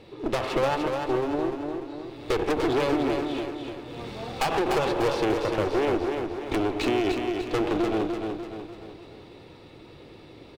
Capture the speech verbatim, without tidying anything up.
da forma como é, propusemos isso. A proposta que você está fazendo, pelo que estão tentando